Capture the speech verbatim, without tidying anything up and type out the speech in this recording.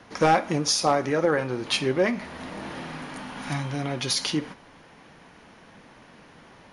that inside the other end of the tubing, and then I just keep